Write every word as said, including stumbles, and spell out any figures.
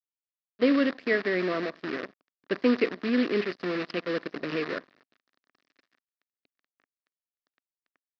they would appear very normal to you. But things get really interesting when you take a look at the behavior.